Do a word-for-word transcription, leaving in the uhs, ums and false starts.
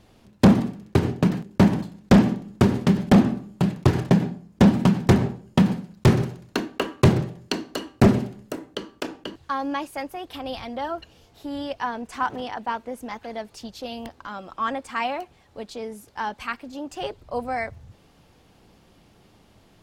Um, my sensei, Kenny Endo, he um, taught me about this method of teaching um, on a tire, which is uh, packaging tape over